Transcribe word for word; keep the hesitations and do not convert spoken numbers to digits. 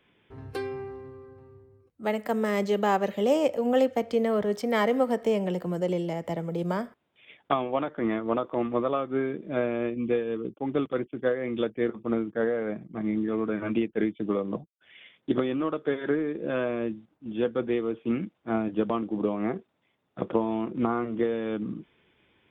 வணக்கம் அ, ஜெபா அவர்களே. உங்களை பற்றின ஒரு சின்ன அறிமுகத்தை எங்களுக்கு முதலில் தர முடியுமா? ஆ வணக்கங்க. வணக்கம். முதலாவது அ இந்த பொங்கல் பரிசுக்காக எங்கள தேர்வு பண்ணதுக்காக நாங்க எங்களோட நன்றிய தெரிவிச்சுக் கொள்ளணும். இப்ப என்னோட பேரு அ ஜெபதேவ சிங். அ ஜெபான்னு கூப்பிடுவாங்க. அப்புறம் நாங்க